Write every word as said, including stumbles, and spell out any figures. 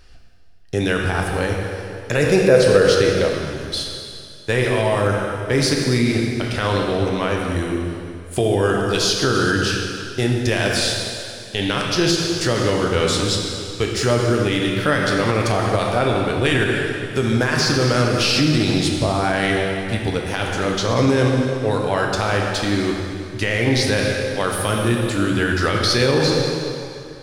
in their pathway. And I think that's what our state government is. They are basically accountable, in my view, for the scourge in deaths, and not just drug overdoses, but drug-related crimes. And I'm going to talk about that a little bit later. The massive amount of shootings by people that have drugs on them or are tied to gangs that are funded through their drug sales